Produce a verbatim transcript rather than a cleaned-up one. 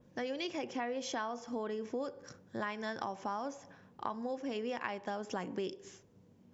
The unit can carry shelves holding food, linen or files, or move heavy items like beds.